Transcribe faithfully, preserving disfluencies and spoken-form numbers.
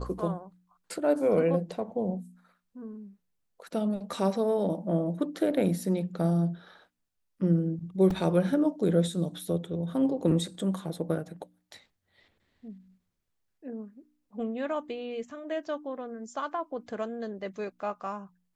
그거 어, 트라이블 그거, 원래 타고 음, 그 다음에 가서 어, 호텔에 있으니까 음, 뭘 밥을 해 먹고 이럴 순 없어도 한국 음식 좀 가져가야 될 것 같아. 음. 음, 동유럽이 상대적으로는 싸다고 들었는데, 물가가.